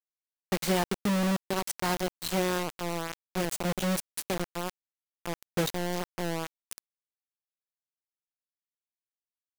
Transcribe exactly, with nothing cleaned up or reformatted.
Takže já bych tím jenom chtěla vzkázat, že je samozřejmě spousta lidí, kteří